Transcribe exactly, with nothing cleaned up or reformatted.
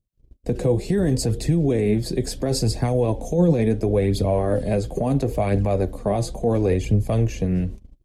The coherence of two waves expresses how well correlated the waves are as quantified by the cross-correlation function.